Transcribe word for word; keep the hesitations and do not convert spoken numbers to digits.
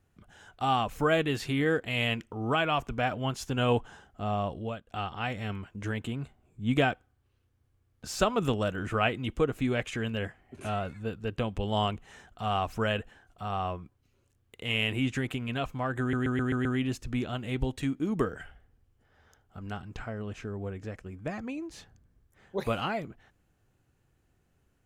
Uh, Fred is here and right off the bat wants to know uh, what uh, I am drinking. You got some of the letters right, and you put a few extra in there uh, that, that don't belong, uh, Fred. Um, and he's drinking enough margaritas to be unable to Uber. I'm not entirely sure what exactly that means, Wait. but I